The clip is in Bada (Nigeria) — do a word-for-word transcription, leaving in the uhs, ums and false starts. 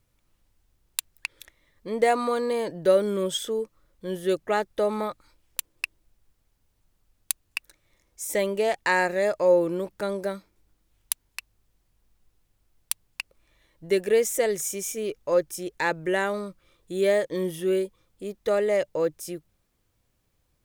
Ndamone daun nusu nzweklatoma senge are owunu kangan degré celsius oti ablanwu yɛ nzue itɔlɛ ɔti